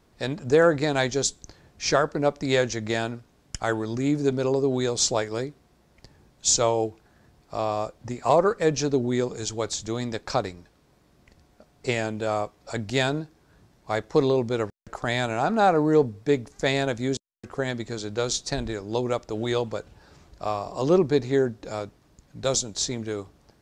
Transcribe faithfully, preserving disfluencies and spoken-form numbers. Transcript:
And there again, I just sharpen up the edge again. I relieve the middle of the wheel slightly. So uh, the outer edge of the wheel is what's doing the cutting. And uh, again, I put a little bit of red crayon, and I'm not a real big fan of using red crayon because it does tend to load up the wheel, but uh, a little bit here uh, doesn't seem to